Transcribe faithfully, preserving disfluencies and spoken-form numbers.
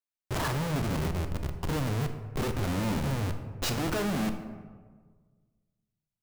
당연히 그러면 그렇다면 지금까지